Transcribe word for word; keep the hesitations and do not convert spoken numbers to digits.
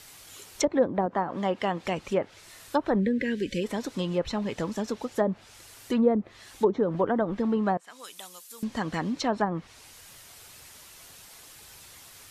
Chất lượng đào tạo ngày càng cải thiện, góp phần nâng cao vị thế giáo dục nghề nghiệp trong hệ thống giáo dục quốc dân. Tuy nhiên, Bộ trưởng Bộ Lao động Thương binh và Xã hội Đào Ngọc Dung thẳng thắn cho rằng